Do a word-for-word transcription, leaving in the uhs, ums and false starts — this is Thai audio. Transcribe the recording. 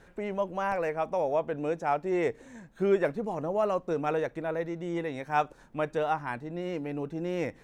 ปี้มากๆเลยครับต้องบอกว่าเป็นมื้อเช้าที่คืออย่างที่บอกนะว่าเราตื่นมาเราอยากกินอะไรดีๆอะไรอย่างเงี้ยครับมาเจออาหารที่นี่เมนูที่นี่